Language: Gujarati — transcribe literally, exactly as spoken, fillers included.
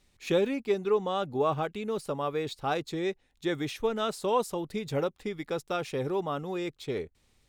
શહેરી કેન્દ્રોમાં ગુવાહાટીનો સમાવેશ થાય છે, જે વિશ્વના સો સૌથી ઝડપથી વિકસતા શહેરોમાંનું એક છે.